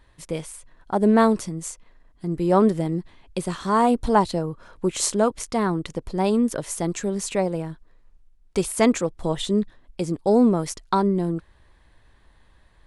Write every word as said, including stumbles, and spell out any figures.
This are the mountains, and beyond them is a high plateau which slopes down to the plains of Central Australia. This central portion is an almost unknown